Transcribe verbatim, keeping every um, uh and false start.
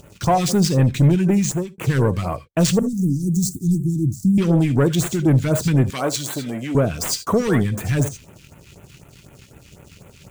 causes, and communities they care about. As one of the largest integrated fee-only registered investment advisors in the U S, Corient has